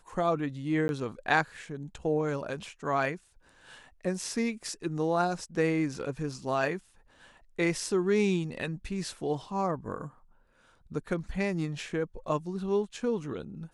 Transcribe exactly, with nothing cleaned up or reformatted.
crowded years of action, toil, and strife, and seeks in the last days of his life a serene and peaceful harbor, the companionship of little children,